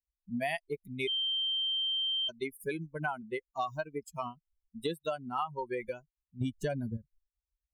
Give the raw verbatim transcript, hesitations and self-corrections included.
ਮੈਂ ਇੱਕ ਨਿਰਮਾਤਾ ਦੀ ਫਿਲਮ ਬਣਾਉਣ ਦੇ ਆਹਰ ਵਿੱਚ ਹਾਂ ਜਿਸ ਦਾ ਨਾਂ ਹੋਵੇਗਾ ਨੀਚਾ ਨਗਰ।